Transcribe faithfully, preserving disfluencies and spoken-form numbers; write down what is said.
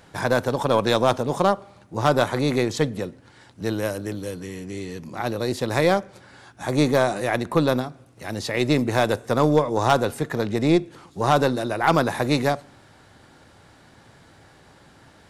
الاتحادات الأخرى والرياضات الأخرى، وهذا حقيقة يسجل لمعالي رئيس الهيئة. حقيقة يعني كلنا يعني سعيدين بهذا التنوع وهذا الفكر الجديد وهذا العمل. حقيقة